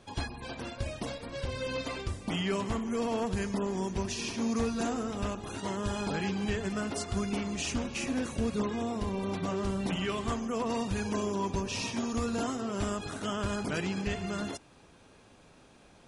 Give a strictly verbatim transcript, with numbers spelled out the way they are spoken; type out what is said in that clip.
بیا همراه ما با شور و لبخند بر این نعمت کنیم شکر خداوند. بیا همراه ما با شور و لبخند بر این نعمت